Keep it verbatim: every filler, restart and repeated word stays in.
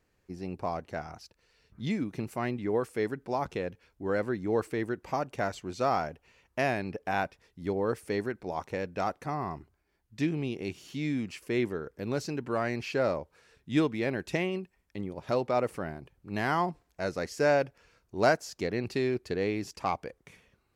amazing podcast. You can find your favorite blockhead wherever your favorite podcasts reside and at your favorite blockhead dot com. Do me a huge favor and listen to Brian's show. You'll be entertained and you'll help out a friend. Now, as I said, let's get into today's topic.